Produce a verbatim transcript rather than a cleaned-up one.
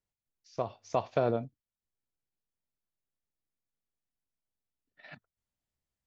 صح صح فعلا.